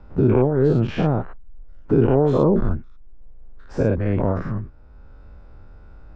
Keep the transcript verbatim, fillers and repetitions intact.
"The door isn't shut. The door's open," said May Martin.